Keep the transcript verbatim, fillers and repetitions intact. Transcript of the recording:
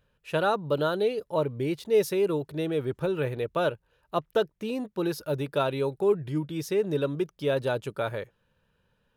शराब बनाने और बेचने से रोकने में विफल रहने पर अब तक तीन पुलिस अधिकारियों को ड्यूटी से निलंबित किया जा चुका है।